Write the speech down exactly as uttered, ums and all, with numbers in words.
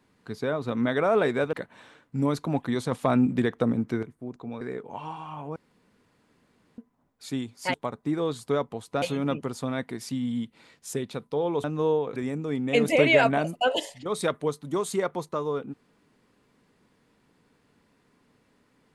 que sea, o sea, me agrada la idea de que no es como que yo sea fan directamente del fútbol, como de, oh, güey". Sí, sí, partidos, estoy apostando, soy una persona que sí se echa todos los ando perdiendo dinero, ¿En estoy serio? ganando. ¿Apostado? Yo sí apuesto, yo sí he apostado en